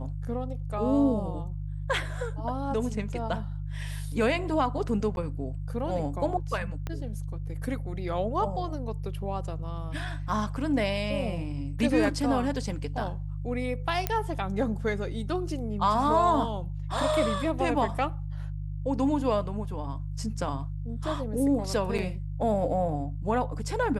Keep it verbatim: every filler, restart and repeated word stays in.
그러니까. 오, 아, 너무 재밌겠다. 진짜. 여행도 하고 돈도 벌고, 어, 그러니까. 꼬먹고 진짜 알먹고. 재밌을 것 같아. 그리고 우리 영화 어, 보는 것도 좋아하잖아. 아, 어. 그렇네. 그래서 리뷰 채널 약간, 해도 재밌겠다. 어, 우리 빨간색 안경 구해서 이동진 아, 님처럼 그렇게 리뷰 한번 대박. 해볼까? 오, 너무 좋아, 너무 좋아. 진짜. 진짜 재밌을 오, 것 진짜 같아. 우리, 어, 어, 뭐라고, 그 채널